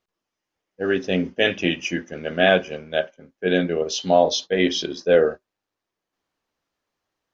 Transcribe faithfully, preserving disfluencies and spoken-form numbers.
Everything vintage you can imagine that can fit into a small space is there.